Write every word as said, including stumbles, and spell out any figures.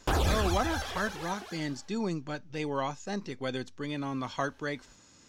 Oh, what are hard rock bands doing, but they were authentic, whether it's bringing on the Heartbreak,